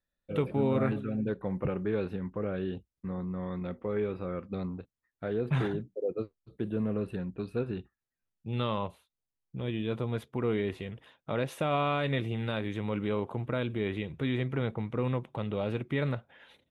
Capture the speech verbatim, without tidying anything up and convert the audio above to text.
Pero Tú sí no hay por... dónde comprar Vivacien por ahí. No, no, no he podido saber dónde. Hay speed, pero esos speed yo no lo siento. Usted sí. No, no, yo ya tomo es puro Vive cien. Ahora estaba en el gimnasio y se me olvidó comprar el Vive cien. Pues yo siempre me compro uno cuando voy a hacer pierna.